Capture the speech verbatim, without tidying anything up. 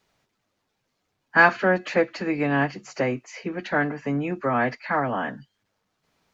After a trip to the United States, he returned with a new bride, Caroline.